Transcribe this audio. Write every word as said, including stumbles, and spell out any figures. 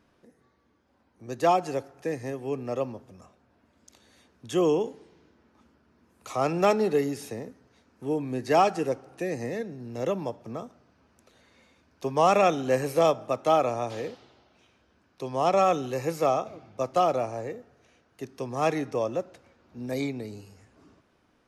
मिजाज रखते हैं वो नरम अपना। जो खानदानी रईस हैं वो मिजाज रखते हैं नरम अपना। तुम्हारा लहजा बता रहा है, तुम्हारा लहजा बता रहा है कि तुम्हारी दौलत नई नहीं है।